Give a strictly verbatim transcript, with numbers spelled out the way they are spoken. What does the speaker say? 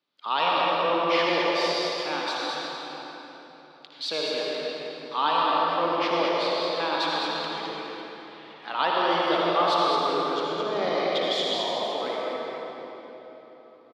I am a pro-choice past. Say it again. I am a pro-choice past President, and I believe that the hospital